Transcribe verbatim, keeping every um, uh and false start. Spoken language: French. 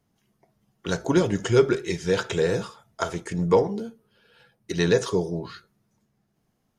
La couleur du club est vert clair avec une bande et les lettres rouges.